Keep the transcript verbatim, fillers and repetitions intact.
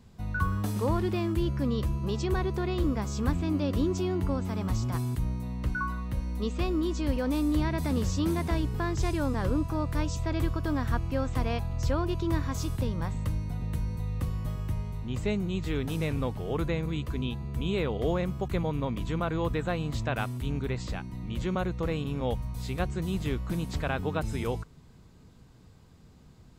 ゴールデンウィークにミジュマルトレインが志摩線で臨時運行されました。にせんにじゅうよねんに新たに新型一般車両が運行開始されることが発表され、衝撃が走っています。にせんにじゅうにねんのゴールデンウィークに三重を応援ポケモンのミジュマルをデザインしたラッピング列車ミジュマルトレインをしがつにじゅうくにちからごがつようか